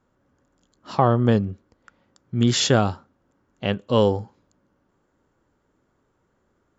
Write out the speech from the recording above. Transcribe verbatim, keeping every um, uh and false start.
Harman, Miesha, and Earl.